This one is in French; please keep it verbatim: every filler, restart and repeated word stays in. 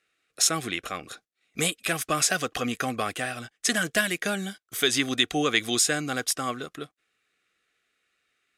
sans vous les prendre. Mais quand vous pensez à votre premier compte bancaire, tu sais, dans le temps à l'école, là, vous faisiez vos dépôts avec vos scènes dans la petite enveloppe, là.